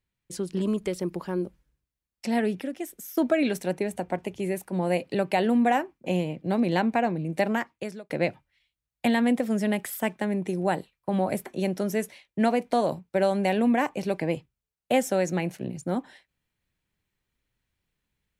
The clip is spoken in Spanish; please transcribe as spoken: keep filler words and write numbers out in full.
esos límites empujando. Claro, y creo que es súper ilustrativa esta parte que dices como de lo que alumbra, eh, ¿no? Mi lámpara o mi linterna es lo que veo. En la mente funciona exactamente igual. Como esta, y entonces no ve todo, pero donde alumbra es lo que ve. Eso es mindfulness, ¿no?